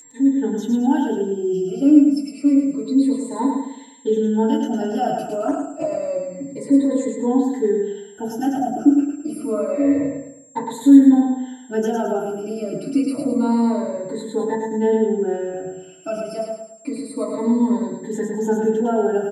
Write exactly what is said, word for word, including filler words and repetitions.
Depuis un petit moment, j'ai déjà eu une discussion avec une copine sur ça, et je me demandais ton avis à toi. Euh, Est-ce que toi, tu penses que pour se mettre en couple, il faut euh, absolument, on va dire, avoir réglé euh, tous tes traumas, euh, que ce soit personnel ou, euh, enfin, je veux dire, que ce soit vraiment, euh, que ça se concerne que toi, ou alors